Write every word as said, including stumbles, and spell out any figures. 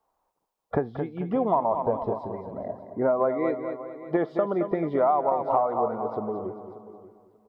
Because you, you do want authenticity in there. You know, like, it, there's so many things you, oh, well, it's Hollywood and it's a movie.